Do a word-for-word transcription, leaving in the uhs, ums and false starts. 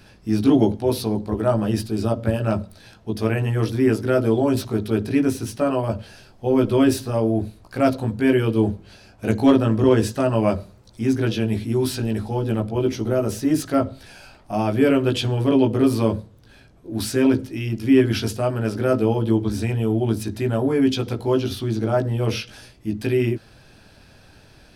iz drugog POS-ovog programa, isto iz A P N-a, otvorenje još dvije zgrade u Lonjskoj, to je trideset stanova. Ovo je doista u kratkom periodu rekordan broj stanova izgrađenih i useljenih ovdje na području grada Siska, a vjerujem da ćemo vrlo brzo useliti i dvije višestambene zgrade ovdje u blizini u ulici Tina Ujevića. Također su izgradnje još i tri